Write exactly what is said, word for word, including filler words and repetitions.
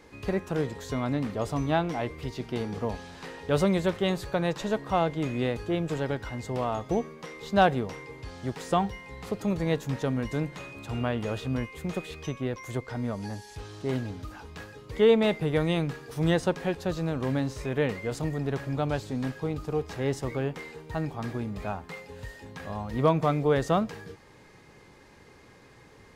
캐릭터를 육성하는 여성향 알피지 게임으로 여성 유저 게임 습관에 최적화하기 위해 게임 조작을 간소화하고 시나리오, 육성, 소통 등에 중점을 둔 정말 여심을 충족시키기에 부족함이 없는 게임입니다. 게임의 배경인 궁에서 펼쳐지는 로맨스를 여성분들이 공감할 수 있는 포인트로 재해석을 한 광고입니다. 어, 이번 광고에선